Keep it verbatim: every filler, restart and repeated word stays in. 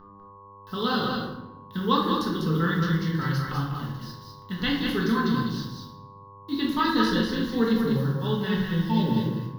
Hello, and welcome to the Laverne Church of Christ podcast, and thank you for joining us. You can find us at two forty-four Old National Hallway,